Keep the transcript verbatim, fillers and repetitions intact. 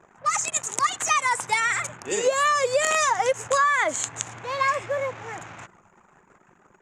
Flashing its lights at us, Dad! Yeah, yeah, it flashed! Dad, I was gonna...